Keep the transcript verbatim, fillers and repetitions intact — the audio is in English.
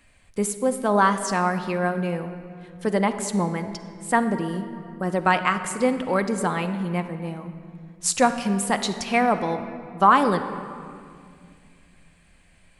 This was the last our hero knew. For the next moment, somebody, whether by accident or design he never knew, struck him such a terrible, violent